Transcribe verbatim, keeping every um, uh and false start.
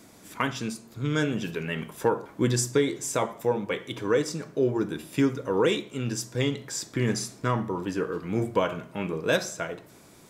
Functions to manage a dynamic form. We display subform by iterating over the field array and displaying experience number with a remove button on the left side.